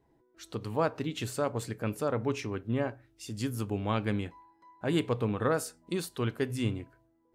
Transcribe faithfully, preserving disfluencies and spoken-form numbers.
что два-три часа после конца рабочего дня сидит за бумагами, а ей потом раз и столько денег.